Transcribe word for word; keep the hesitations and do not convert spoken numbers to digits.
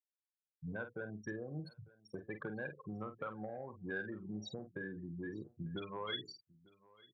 Nepenthe s'est fait connaître notamment via l'émission télévisée The Voice